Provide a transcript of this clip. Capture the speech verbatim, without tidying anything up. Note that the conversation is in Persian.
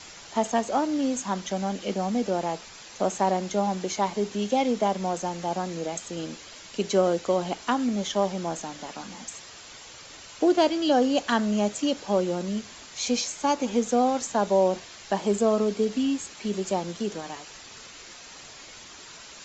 پس از آن نیز همچنان ادامه دارد تا سرانجام به شهر دیگری در مازندران می‌رسیم که جایگاه امن شاه مازندران است. او در این لایه امنیتی پایانی ششصد هزار سوار و هزار و دویست پیل جنگی دارد.